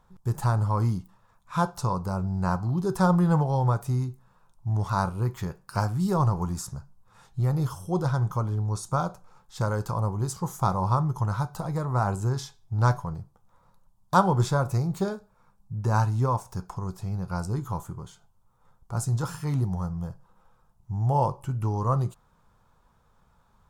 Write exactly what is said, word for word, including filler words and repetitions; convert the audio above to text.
به تنهایی حتی در نبود تمرین مقاومتی محرک قوی آنابولیسمه. یعنی خود همین کالری مثبت شرایط آنابولیسم رو فراهم میکنه حتی اگر ورزش نکنیم، اما به شرط اینکه دریافت پروتئین غذایی کافی باشه. پس اینجا خیلی مهمه ما تو دورانی